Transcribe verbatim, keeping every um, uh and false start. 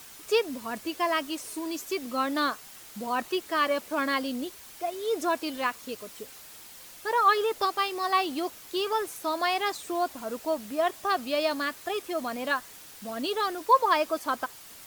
उचित भर्तीका लागि सुनिश्चित गर्न भर्ती कार्यप्रणाली निकै जटिल राखिएको थियो, तर अहिले तपाईँ मलाई यो केवल समय र स्रोतहरूको व्यर्थ व्यय मात्रै थियो भनेर भनिरहनु पो भएको छ त।